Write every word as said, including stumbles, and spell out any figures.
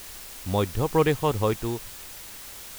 মধ্য প্ৰদেশত হয়তো